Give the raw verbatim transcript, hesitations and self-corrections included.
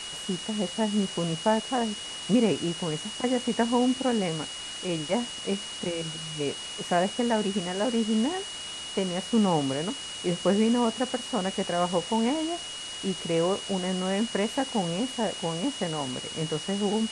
Payasitas, esa es mi funifa, ¿sabes? Mire, y con esas payasitas hubo un problema. Ellas, este, eh, sabes que la original, la original tenía su nombre, ¿no? Y después vino otra persona que trabajó con ella y creó una nueva empresa con esa, con ese nombre. Entonces hubo un